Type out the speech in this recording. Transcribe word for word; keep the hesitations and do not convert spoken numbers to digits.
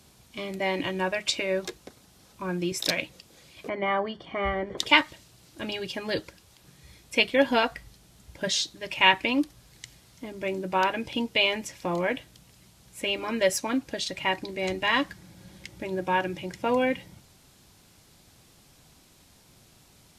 and then another two on these three. And now we can cap, I mean we can loop. Take your hook, push the capping, and bring the bottom pink bands forward. Same on this one, push the capping band back, bring the bottom pink forward,